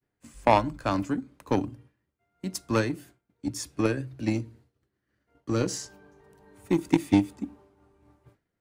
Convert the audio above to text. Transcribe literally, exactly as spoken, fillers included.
phone country code. It's play, it's play, play plus fifty fifty